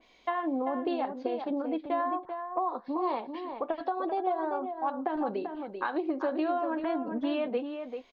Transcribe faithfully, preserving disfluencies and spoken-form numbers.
নদী আছে, সেই নদীটা, ও হ্যাঁ, ওটা তো আমাদের আহ, পদ্মা নদী। আমি যদিও মানে গিয়ে দেখি